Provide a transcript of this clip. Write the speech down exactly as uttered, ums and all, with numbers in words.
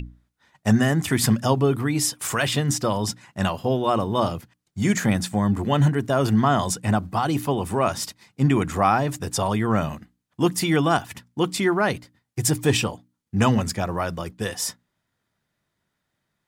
And then, through some elbow grease, fresh installs, and a whole lot of love, you transformed one hundred thousand miles and a body full of rust into a drive that's all your own. Look to your left. Look to your right. It's official. No one's got a ride like this.